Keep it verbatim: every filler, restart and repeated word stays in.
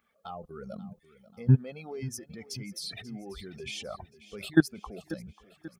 algorithm. In many ways, it dictates who will hear this show. But here's the cool thing.